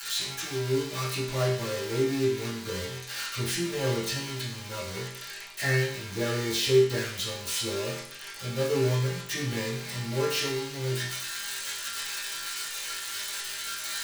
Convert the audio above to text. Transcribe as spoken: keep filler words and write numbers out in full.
seemed to a room occupied by a lady in one bed, her female attendant in another, and in various shakedowns on the floor, another woman, two men, and more children than